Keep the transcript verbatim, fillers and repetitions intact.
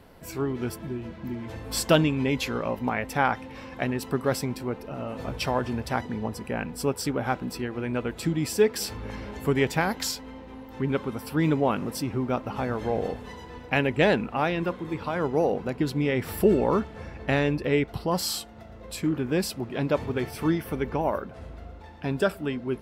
through this, the, the stunning nature of my attack, and is progressing to a, uh, a charge and attack me once again. So let's see what happens here with another two d six for the attacks. We end up with a three and a one. Let's see who got the higher roll. And again, I end up with the higher roll. That gives me a four, and a plus two to this will end up with a three for the guard. And definitely with